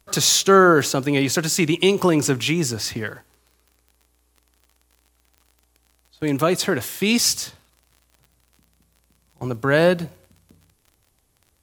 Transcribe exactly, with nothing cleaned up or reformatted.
to stir something. You start to see the inklings of Jesus here. So he invites her to feast on the bread